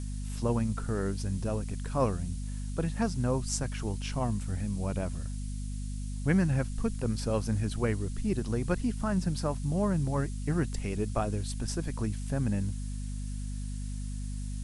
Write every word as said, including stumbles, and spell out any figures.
flowing curves and delicate coloring, but it has no sexual charm for him whatever. Women have put themselves in his way repeatedly, but he finds himself more and more irritated by their specifically feminine